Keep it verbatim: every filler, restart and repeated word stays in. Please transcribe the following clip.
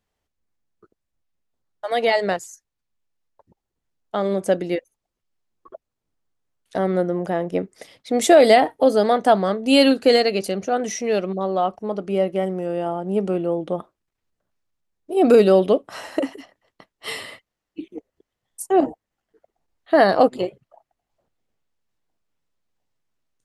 Sana gelmez. Anlatabiliyor. Anladım kankim. Şimdi şöyle o zaman tamam. Diğer ülkelere geçelim. Şu an düşünüyorum. Vallahi aklıma da bir yer gelmiyor ya. Niye böyle oldu? Niye böyle oldu? Evet. Ha, okey.